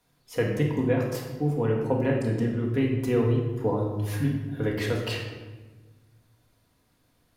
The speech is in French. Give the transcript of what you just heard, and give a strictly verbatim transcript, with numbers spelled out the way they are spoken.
Cette découverte ouvre le problème de développer une théorie pour une flux avec choc.